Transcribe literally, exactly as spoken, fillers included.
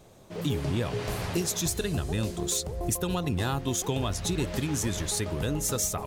E União. Estes treinamentos estão alinhados com as diretrizes de segurança, saúde